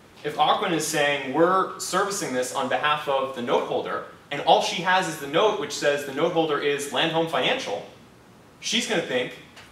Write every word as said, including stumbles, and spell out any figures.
If Ocwen is saying we're servicing this on behalf of the note holder, and all she has is the note which says the note holder is Land Home Financial, she's going to think,